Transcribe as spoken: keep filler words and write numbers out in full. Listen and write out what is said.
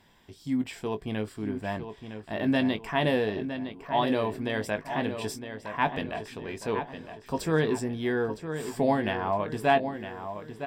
a huge Filipino food huge event, Filipino food and then it kind of, and then it all I know from there is that it kind of just happened actually. So Cultura is in year four now. Does that